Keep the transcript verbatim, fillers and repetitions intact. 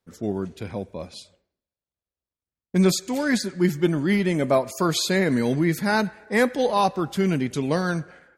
forward to help us. In the stories that we've been reading about First Samuel, we've had ample opportunity to learn